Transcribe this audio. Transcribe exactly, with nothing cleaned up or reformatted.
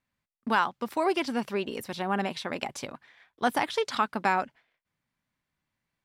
Well, before we get to the three Ds, which I want to make sure we get to, let's actually talk about